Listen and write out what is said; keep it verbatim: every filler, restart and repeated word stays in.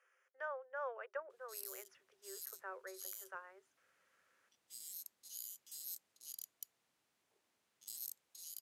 No, no, I don't know you, answered the youth without raising his eyes.